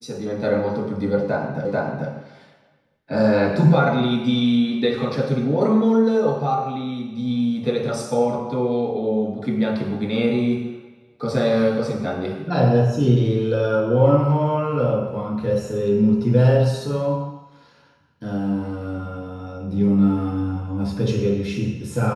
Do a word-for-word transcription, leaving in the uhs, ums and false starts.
a diventare molto più divertente. Eh, tu parli di, del concetto di wormhole o parli di teletrasporto o buchi bianchi e buchi neri? Cosa, cosa intendi? Beh, sì, il wormhole può anche essere il multiverso eh, di una, una specie che riuscì, sa